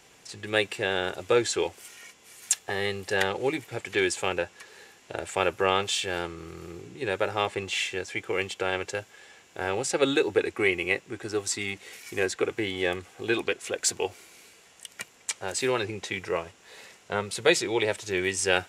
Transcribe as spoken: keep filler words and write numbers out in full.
to make uh, a bow saw. And uh, all you have to do is find a uh, find a branch, um, you know, about a half inch, uh, three quarter inch diameter. Uh, wants to have a little bit of greening it, because obviously, you know, it's got to be um, a little bit flexible. Uh, so you don't want anything too dry. Um, so basically, all you have to do is uh,